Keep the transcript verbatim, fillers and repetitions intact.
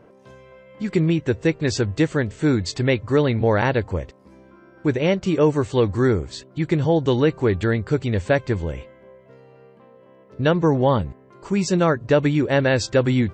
You can meet the thickness of different foods to make grilling more adequate. With anti-overflow grooves, you can hold the liquid during cooking effectively. Number one. Cuisinart W M S W